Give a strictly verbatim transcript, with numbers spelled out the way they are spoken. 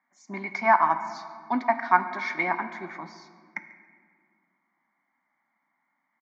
ist Militärarzt und erkrankte schwer an Typhus.